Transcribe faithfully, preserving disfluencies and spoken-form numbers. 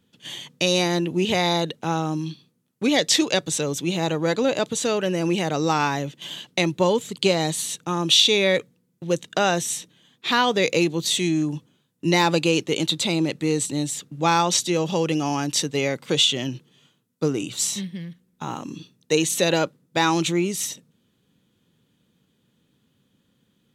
And we had um, we had two episodes. We had a regular episode and then we had a live. And both guests um, shared with us how they're able to navigate the entertainment business while still holding on to their Christian beliefs. Mm-hmm. Um, they set up boundaries